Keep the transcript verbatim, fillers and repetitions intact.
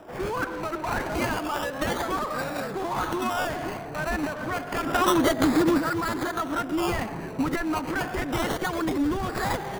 फूट बर्बाद किया हमारे देश को, बहुत हुआ है। अरे नफरत करता हूँ, मुझे किसी मुसलमान से नफरत नहीं है, मुझे नफरत है देश के उन हिंदुओं से